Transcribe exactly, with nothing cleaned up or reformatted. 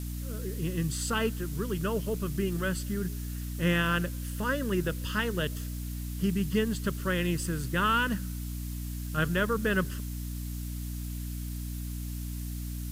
in sight, really no hope of being rescued. And finally, the pilot, he begins to pray, and he says, God, I've never been a